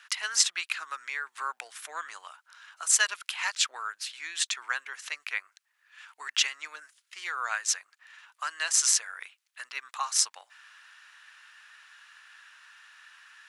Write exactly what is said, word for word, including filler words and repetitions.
tends to become a mere verbal formula, a set of catchwords used to render thinking, or genuine theorizing, unnecessary and impossible.